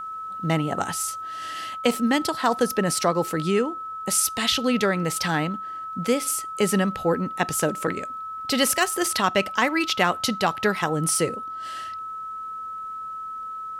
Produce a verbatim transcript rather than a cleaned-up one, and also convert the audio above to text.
many of us. If mental health has been a struggle for you, especially during this time, this is an important episode for you. To discuss this topic, I reached out to Doctor Helen Sue.